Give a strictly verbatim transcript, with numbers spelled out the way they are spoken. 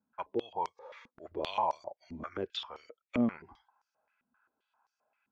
rapport au bar, on va mettre un.